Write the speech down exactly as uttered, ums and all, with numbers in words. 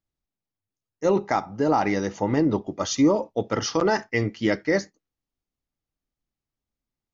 El cap de l'Àrea de Foment d'Ocupació o persona en qui aquest